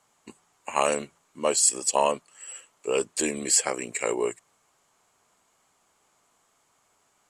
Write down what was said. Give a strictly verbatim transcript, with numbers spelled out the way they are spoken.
home most of the time, but I do miss having co-workers.